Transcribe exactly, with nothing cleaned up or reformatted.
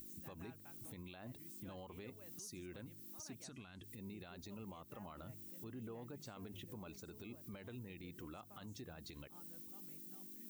Republic, Finland, Norway, Sweden, Switzerland എന്നീ രാജ്യങ്ങൾ മാത്രമാണ് ഒരു ലോക ചാമ്പ്യൻഷിപ്പ് മത്സരത്തിൽ മെഡൽ നേടിയിട്ടുള്ള അഞ്ച് രാജ്യങ്ങൾ.